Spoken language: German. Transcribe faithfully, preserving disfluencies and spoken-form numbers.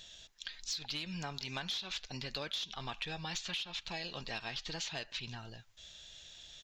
Zudem nahm die Mannschaft an der Deutschen Amateurmeisterschaft teil und erreichte das Halbfinale.